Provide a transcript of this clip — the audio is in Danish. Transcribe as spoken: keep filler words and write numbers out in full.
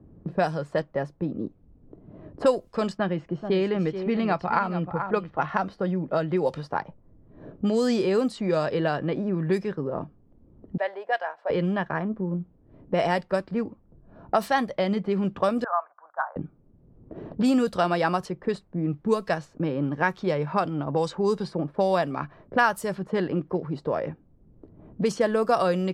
før havde sat deres ben i. To kunstneriske sjæle med tvillinger på armen på flugt fra hamsterhjul og leverpostej. Modige eventyrere eller naive lykkeriddere. Hvad ligger der for enden af regnbuen? Hvad er et godt liv? Og fandt Anne det, hun drømte om i Bulgarien. Lige nu drømmer jeg mig til kystbyen Burgas med en rakia i hånden og vores hovedperson foran mig, klar til at fortælle en god historie. Hvis jeg lukker øjnene,